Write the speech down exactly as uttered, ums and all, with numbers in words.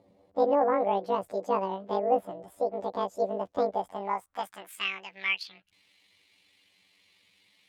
They no longer addressed each other. They listened, seeking to catch even the faintest and most distant sound of marching.